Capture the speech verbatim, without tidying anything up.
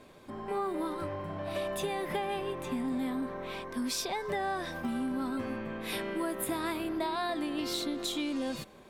莫忘天黑天亮都显得迷惘，我在哪里失去了